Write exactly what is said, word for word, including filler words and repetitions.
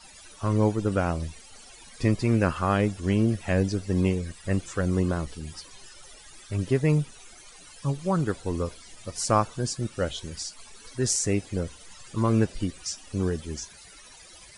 hung over the valley, tinting the high green heads of the near and friendly mountains, and giving a wonderful look of softness and freshness to this safe nook among the peaks and ridges.